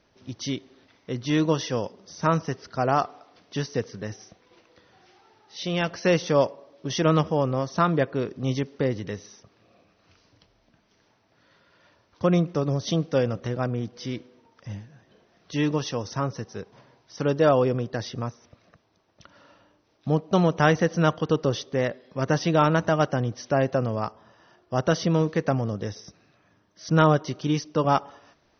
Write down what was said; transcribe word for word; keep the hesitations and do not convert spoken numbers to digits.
いち、じゅうご章さん節からじゅっ節です。新約聖書後ろの方のさんびゃくにじゅうページです。コリントの信徒への手紙いち、じゅうご章さん節、それではお読みいたします。最も大切なこととして私があなた方に伝えたのは、私も受けたものです。すなわちキリストが